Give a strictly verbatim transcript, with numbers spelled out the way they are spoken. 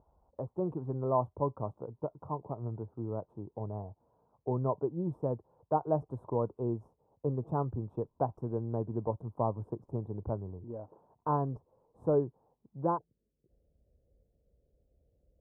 I think it was in the last podcast, but I can't quite remember if we were actually on air or not, but you said that Leicester squad is, in the Championship, better than maybe the bottom five or six teams in the Premier League. Yeah. And so that